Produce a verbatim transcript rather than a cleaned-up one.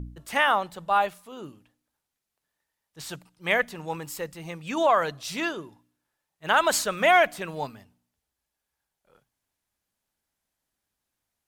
the town to buy food. The Samaritan woman said to him, "You are a Jew, and I'm a Samaritan woman.